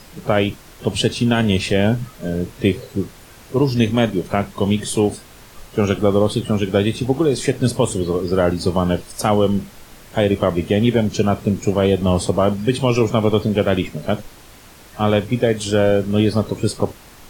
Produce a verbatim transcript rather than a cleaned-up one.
tutaj to przecinanie się tych różnych mediów, tak, komiksów, książek dla dorosłych, książek dla dzieci, w ogóle jest w świetny sposób zrealizowane w całym High Republic. Ja nie wiem, czy nad tym czuwa jedna osoba, być może już nawet o tym gadaliśmy, tak? Ale widać, że no jest na to wszystko